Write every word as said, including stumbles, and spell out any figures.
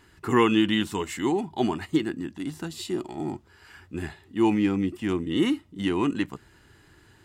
그런 일이 있었슈? 어머나, 이런 일도 있었슈. 네, 요미요미 귀요미 이혜원 리포터.